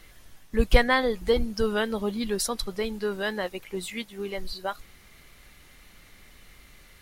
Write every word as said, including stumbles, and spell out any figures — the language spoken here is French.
Le canal d'Eindhoven relie le centre d'Eindhoven avec le Zuid-Willemstvaart.